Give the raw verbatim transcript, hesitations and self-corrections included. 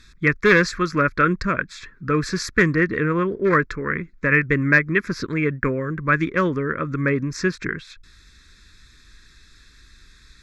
Yet this was left untouched, though suspended in a little oratory that had been magnificently adorned by the elder of the maiden sisters.